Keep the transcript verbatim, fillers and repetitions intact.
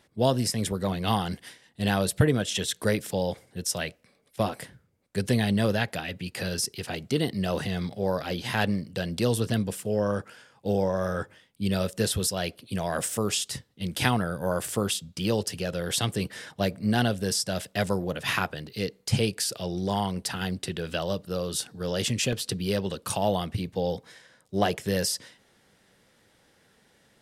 while these things were going on. And I was pretty much just grateful. It's like, fuck, good thing I know that guy, because if I didn't know him or I hadn't done deals with him before, or, you know, if this was like, you know, our first encounter or our first deal together or something, like none of this stuff ever would have happened. It takes a long time to develop those relationships, to be able to call on people like this.